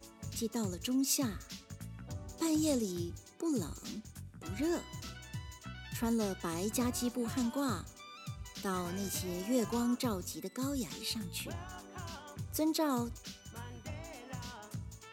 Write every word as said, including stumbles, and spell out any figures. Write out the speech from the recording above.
既到了中夏，半夜里不冷不热，穿了白夹击布汉褂，到那些月光照极的高崖上去，遵照